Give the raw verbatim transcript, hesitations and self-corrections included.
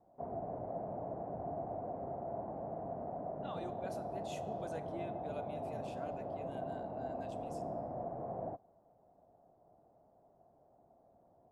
Não, eu peço até desculpas aqui pela minha viajada aqui na, na- na- nas minhas